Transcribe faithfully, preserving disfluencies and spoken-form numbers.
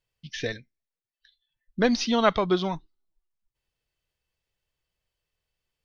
pixels. Même s'il n'y en a pas besoin.